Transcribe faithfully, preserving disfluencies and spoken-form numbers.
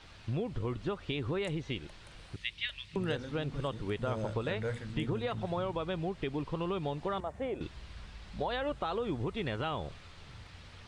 মোৰ ধৈৰ্য শেষ হৈ আহিছিল যেতিয়া নতুন ৰেষ্টুৰেণ্টখনত ৱেটাৰসকলে দীঘলীয়া সময়ৰ বাবে মোৰ টেবুলখনলৈ মন কৰা নাছিল মই আৰু তালৈ উভতি নাযাওঁ